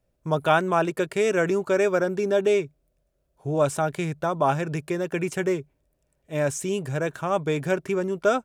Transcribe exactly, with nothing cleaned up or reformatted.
मकान मालिक खे रड़ियूं करे वरंदी न ॾिए। हू असां खे हितां ॿाहिरि धिके न कढी छॾे ऐं असीं घर खां बेघर थी वञूं त?